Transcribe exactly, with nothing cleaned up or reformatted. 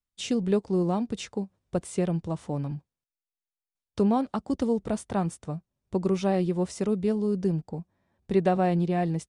чил блеклую лампочку под серым плафоном. Туман окутывал пространство, погружая его в серо-белую дымку, придавая нереальность